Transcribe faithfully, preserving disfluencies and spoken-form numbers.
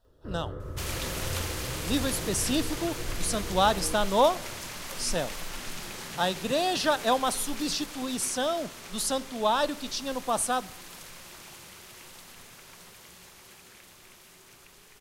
Não. Nível específico, o santuário está no céu. A igreja é uma substituição do santuário que tinha no passado.